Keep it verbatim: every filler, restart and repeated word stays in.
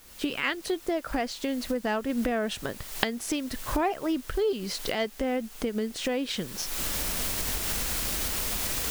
She answered their questions without embarrassment, and seemed quietly pleased at their demonstrations.